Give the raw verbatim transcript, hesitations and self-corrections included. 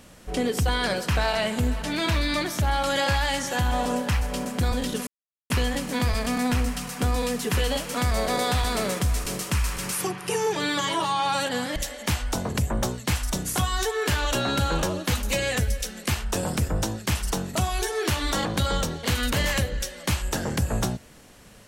in the silence cry. Mm-hmm, on the side with the lights out. Know that you feel it, mm-hmm. Know that you feel it, mm-hmm. Fuck you in my heart. Falling out of love again. Falling on my blood in bed.